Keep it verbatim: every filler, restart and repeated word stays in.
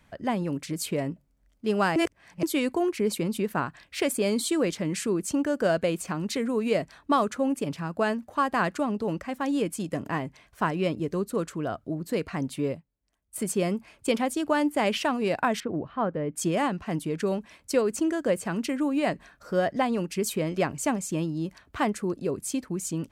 滥用职权。另外，根据公职选举法，涉嫌虚伪陈述亲哥哥被强制入院、冒充检察官、夸大撞动开发业绩等案，法院也都作出了无罪判决。此前，检察机关在上月二十五号的结案判决中，就亲哥哥强制入院和滥用职权两项嫌疑，判处有期徒刑